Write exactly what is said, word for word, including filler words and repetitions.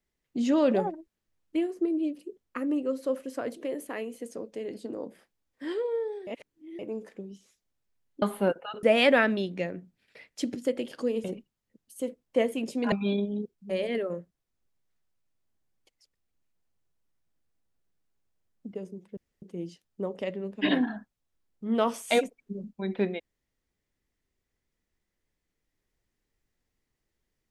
Juro. É. Deus me livre. Amiga, eu sofro só de pensar em ser solteira de novo. Em cruz. Nossa, Zero, amiga. Tipo, você tem que conhecer. Você ter essa intimidade. amiga. Zero. Deus me proteja. Não quero nunca mais. Nossa. Eu penso muito nisso.